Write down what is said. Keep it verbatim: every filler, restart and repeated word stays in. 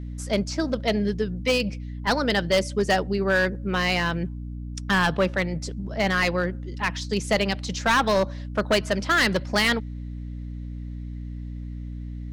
until the, and the, the big element of this was that we were, my, um, uh, boyfriend and I were actually setting up to travel for quite some time. The plan